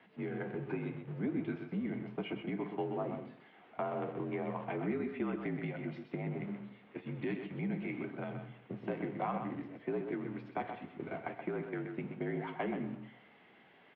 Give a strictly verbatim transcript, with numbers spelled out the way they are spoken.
you know, they really just see you in such a beautiful light, uh, Leo. I really feel like they'd be understanding if you did communicate with them and set your boundaries. I feel like they would respect you for that. I feel like they would think very highly